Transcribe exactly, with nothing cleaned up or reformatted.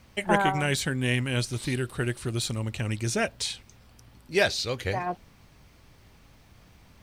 I recognize um, her name as the theater critic for the Sonoma County Gazette. Yes, okay. Yeah.